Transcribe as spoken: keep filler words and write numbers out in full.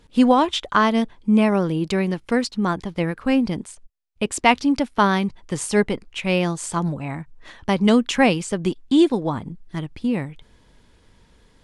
He watched Ida narrowly during the first month of their acquaintance, expecting to find the serpent trail somewhere, but no trace of the evil one had appeared.